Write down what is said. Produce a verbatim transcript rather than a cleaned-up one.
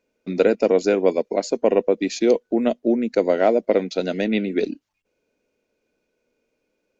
Amb dret a reserva de plaça per repetició una única vegada per ensenyament i nivell.